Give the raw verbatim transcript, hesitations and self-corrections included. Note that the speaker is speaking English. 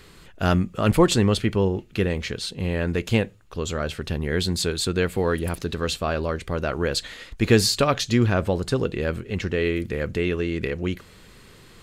Um, unfortunately, most people get anxious and they can't close their eyes for ten years. And so, so therefore, you have to diversify a large part of that risk because stocks do have volatility. They have intraday, they have daily, they have week.